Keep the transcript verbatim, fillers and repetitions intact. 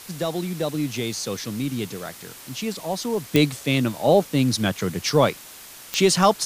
W W J's social media director, and she is also a big fan of all things Metro Detroit. She has helped